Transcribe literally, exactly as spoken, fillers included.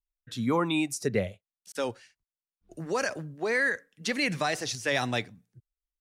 to your needs today. So what, where, do you have any advice, I should say, on like